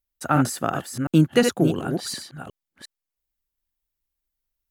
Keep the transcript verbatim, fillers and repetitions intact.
ansvar, inte skolans.